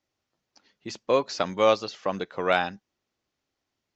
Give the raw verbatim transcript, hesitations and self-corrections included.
He spoke some verses from the Koran.